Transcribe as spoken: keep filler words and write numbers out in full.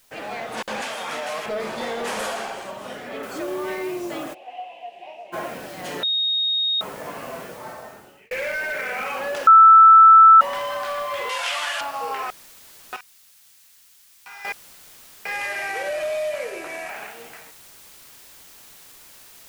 Thank you. Enjoy. Thank you.